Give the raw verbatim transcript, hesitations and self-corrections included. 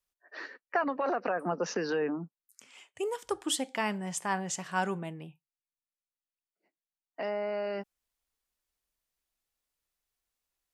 Κάνω πολλά πράγματα στη ζωή μου. Τι είναι αυτό που σε κάνει να αισθάνεσαι χαρούμενη? Ε,